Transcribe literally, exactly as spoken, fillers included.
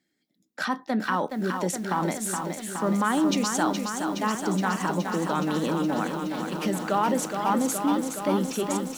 Cut them out with this promise. Remind yourself that does not have a hold on me anymore, because God has promised me that He takes